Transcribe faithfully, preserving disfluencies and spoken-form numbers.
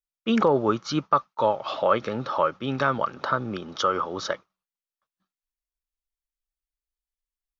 邊個會知北角海景台邊間雲吞麵最好食